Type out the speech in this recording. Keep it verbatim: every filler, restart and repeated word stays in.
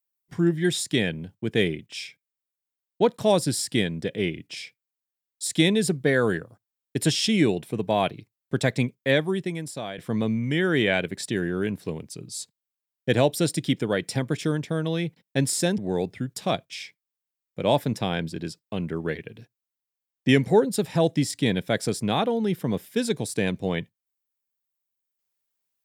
Improve your skin with age. What causes skin to age? Skin is a barrier. It's a shield for the body, protecting everything inside from a myriad of exterior influences. It helps us to keep the right temperature internally and sense the world through touch. But oftentimes it is underrated. The importance of healthy skin affects us not only from a physical standpoint,